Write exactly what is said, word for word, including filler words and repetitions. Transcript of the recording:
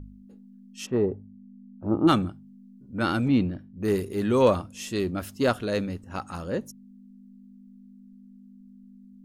שהעם מאמין באלוה שמבטיח להם את הארץ,